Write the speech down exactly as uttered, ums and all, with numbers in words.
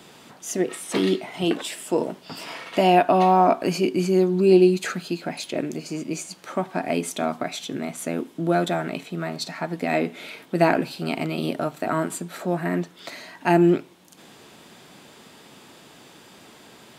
So it's C H four. There are, this is, this is a really tricky question. This is this is proper A-star question this, so well done if you managed to have a go without looking at any of the answer beforehand. Um,